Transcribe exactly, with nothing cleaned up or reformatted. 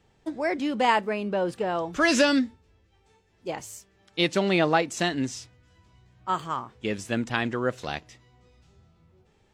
Where do bad rainbows go? Prism. Yes. It's only a light sentence. Aha. Uh-huh. Gives them time to reflect.